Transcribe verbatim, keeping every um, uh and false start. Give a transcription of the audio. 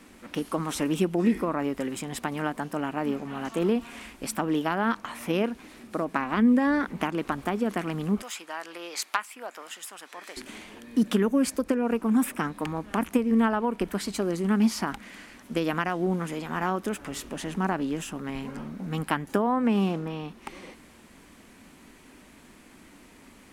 que como servicio público, Radio Televisión Española, tanto la radio como la tele, está obligada a hacer propaganda, darle pantalla, darle minutos y darle espacio a todos estos deportes. Y que luego esto te lo reconozcan como parte de una labor que tú has hecho desde una mesa, de llamar a unos, de llamar a otros, pues, pues es maravilloso. Me, me encantó, me... me